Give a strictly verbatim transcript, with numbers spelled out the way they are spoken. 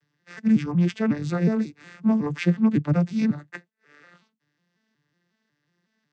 Když ho měšťané zajali, mohlo všechno vypadat jinak.